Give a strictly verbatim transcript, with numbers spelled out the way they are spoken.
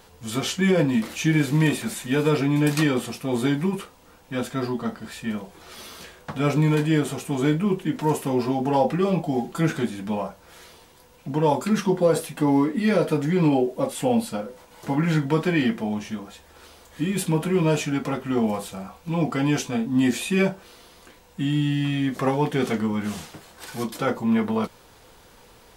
Взошли они через месяц. Я даже не надеялся, что зайдут. Я скажу, как их сеял. Даже не надеялся, что зайдут. И просто уже убрал пленку. Крышка здесь была. Убрал крышку пластиковую и отодвинул от солнца. Поближе к батарее получилось. И смотрю, начали проклевываться. Ну, конечно, не все. И про вот это говорю. Вот так у меня была.